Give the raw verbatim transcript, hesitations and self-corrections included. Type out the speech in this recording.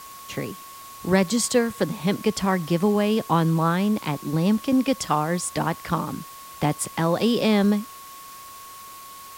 tree. Register for the hemp guitar giveaway online at lamkin guitars dot com. That's L A M